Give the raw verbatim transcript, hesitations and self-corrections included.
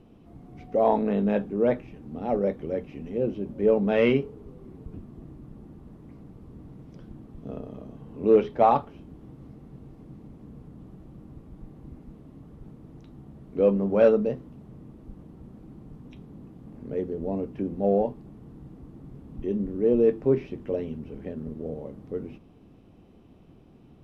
strongly in that direction. My recollection is that Bill May, uh, Lewis Cox, Governor Weatherby, maybe one or two more, didn't really push the claims of Henry Ward. Pretty